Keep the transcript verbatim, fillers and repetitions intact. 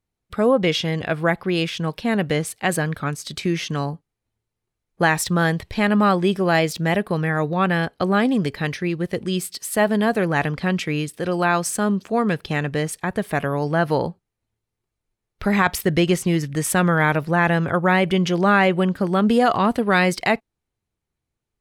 prohibition of recreational cannabis as unconstitutional. Last month, Panama legalized medical marijuana, aligning the country with at least seven other Latin countries that allow some form of cannabis at the federal level. Perhaps the biggest news of the summer out of LATAM arrived in July when Colombia authorized ex-